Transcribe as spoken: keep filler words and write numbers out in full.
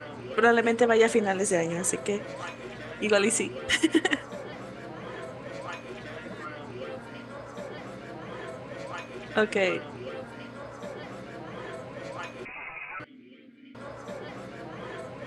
Probablemente vaya a finales de año, así que igual y sí. Ok.